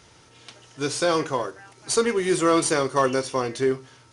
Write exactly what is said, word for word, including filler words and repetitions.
the sound card. Some people use their own sound card, and that's fine too.